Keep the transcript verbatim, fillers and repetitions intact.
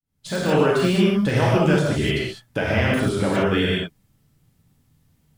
sent over a team to help investigate the Ham's discovery.